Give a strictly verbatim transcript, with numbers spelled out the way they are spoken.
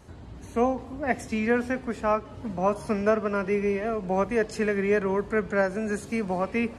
सो so, exterior से कुशाक बहुत सुंदर बना दी गई है और बहुत ही अच्छी लग रही है। रोड पर प्रेजेंस इसकी बहुत ही